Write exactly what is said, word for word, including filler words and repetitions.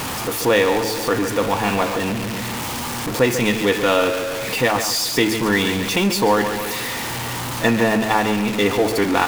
the flails for his double hand weapon, replacing it with a Chaos Space Marine chainsword, and then adding a holstered